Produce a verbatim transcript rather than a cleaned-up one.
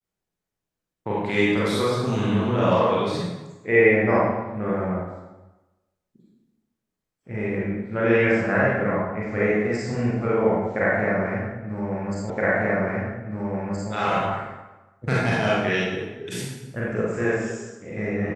Ok, pero eso lo haces como en un emulador o algo así. Eh, no, no, eh, no le digas a nadie, pero eh, fue, es un juego craqueado, ¿eh? No, no es como que, no, no es como que, Ah, ok. entonces, eh,